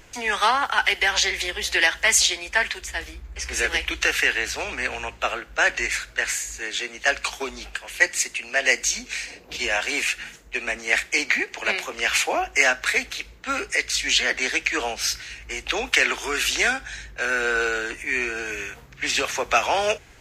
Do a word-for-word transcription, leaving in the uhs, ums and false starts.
continuera à héberger le virus de l'herpès génital toute sa vie. Est-ce que c'est vrai ? Vous avez tout à fait raison, mais on n'en parle pas d'herpès génital chronique. En fait, c'est une maladie qui arrive de manière aiguë pour la mmh. première fois et après qui peut être sujet à des récurrences. Et donc, elle revient euh, euh, plusieurs fois par an.